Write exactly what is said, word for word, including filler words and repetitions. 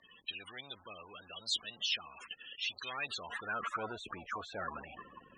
Delivering the bow and unspent shaft, she glides off without further speech or ceremony.